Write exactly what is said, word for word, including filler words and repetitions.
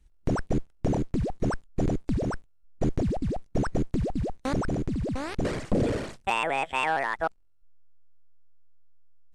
Very, very